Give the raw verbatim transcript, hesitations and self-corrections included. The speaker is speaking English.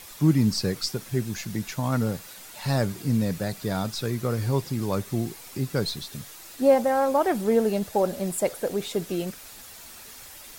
good insects that people should be trying to have in their backyard so you've got a healthy local ecosystem. Yeah, there are a lot of really important insects that we should be